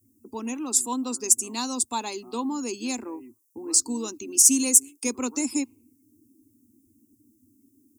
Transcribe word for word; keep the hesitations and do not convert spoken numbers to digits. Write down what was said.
Poner los fondos destinados para el domo de hierro, un escudo antimisiles que protege